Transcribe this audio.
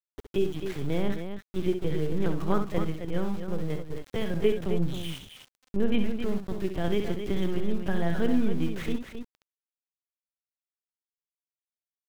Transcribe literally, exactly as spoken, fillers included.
et du primaire, ils étaient réunis en grande salle de séance dans une atmosphère détendue. Nous débutons sans plus tarder cette cérémonie par la remise des prix